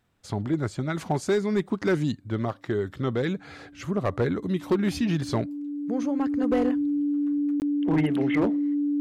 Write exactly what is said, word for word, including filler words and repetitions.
Assemblée nationale française, on écoute l'avis de Marc Knobel. Je vous le rappelle, au micro de Lucie Gilson. Bonjour Marc Knobel. Oui, bonjour.